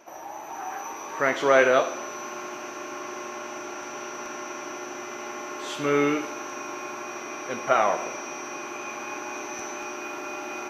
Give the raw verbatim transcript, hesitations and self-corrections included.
Cranks right up. Smooth and powerful.